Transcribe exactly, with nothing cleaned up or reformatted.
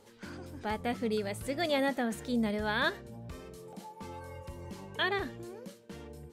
バタフリーはすぐにあなたを好きになるわ。あら、